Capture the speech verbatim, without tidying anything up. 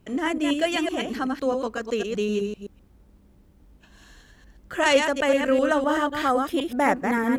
หน้าดีก็ยังเห็นทำตัวปกติดีใครจะไปรู้ล่ะว่าเขาคิดแบบนั้น